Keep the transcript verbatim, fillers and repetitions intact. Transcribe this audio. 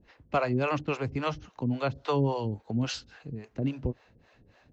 para ayudar a nuestros vecinos con un gasto como es eh, tan importante